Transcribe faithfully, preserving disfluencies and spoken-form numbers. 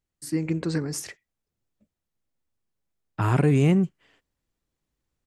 Estoy en quinto semestre. Ah, re bien.